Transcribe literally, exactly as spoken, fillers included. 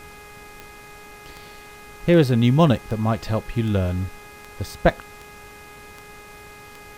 Here is a mnemonic that might help you learn the spec